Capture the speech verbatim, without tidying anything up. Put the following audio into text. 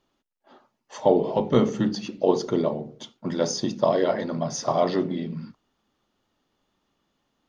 Frau Hoppe fühlt sich ausgelaugt und lässt sich daher eine Massage geben.